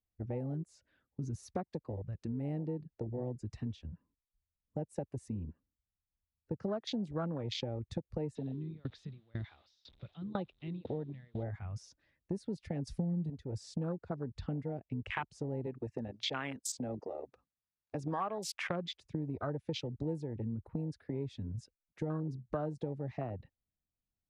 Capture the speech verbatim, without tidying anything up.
Surveillance was a spectacle that demanded the world's attention. Let's set the scene. The collection's runway show took place in a New York City warehouse, but unlike any ordinary warehouse, this was transformed into a snow-covered tundra encapsulated within a giant snow globe. As models trudged through the artificial blizzard in McQueen's creations, drones buzzed overhead,